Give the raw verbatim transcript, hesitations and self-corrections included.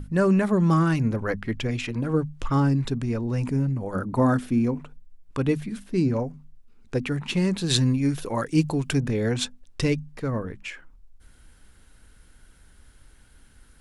No, never mind the reputation. Never pine to be a Lincoln or a Garfield. But if you feel that your chances in youth are equal to theirs, take courage.